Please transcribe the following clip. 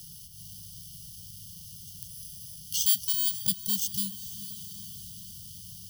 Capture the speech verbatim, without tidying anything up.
Подписки.